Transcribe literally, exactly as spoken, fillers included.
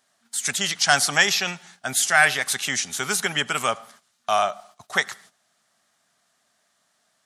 strategic transformation, and strategy execution. So this is going to be a bit of a, uh, a quick